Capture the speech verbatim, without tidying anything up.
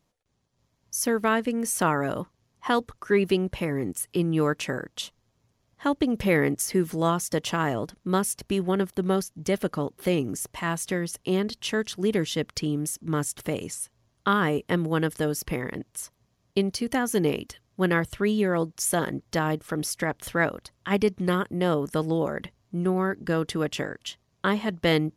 Surviving Sorrow. Help grieving parents in your church. Helping parents who've lost a child must be one of the most difficult things pastors and church leadership teams must face. I am one of those parents. In two thousand eight, when our three-year-old son died from strep throat, I did not know the Lord, nor go to a church. I had been